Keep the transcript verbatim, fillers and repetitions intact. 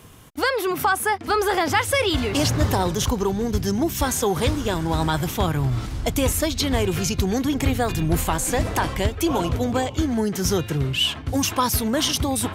Vamos, Mufasa, vamos arranjar sarilhos. Este Natal descubra o mundo de Mufasa o Rei Leão no Almada Fórum. Até seis de janeiro visite o mundo incrível de Mufasa, Taka, Timão e Pumba e muitos outros. Um espaço majestoso